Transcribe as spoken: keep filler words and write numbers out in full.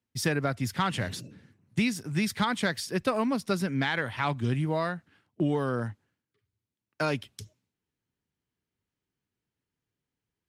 you said about these contracts. These these contracts, it almost doesn't matter how good you are or like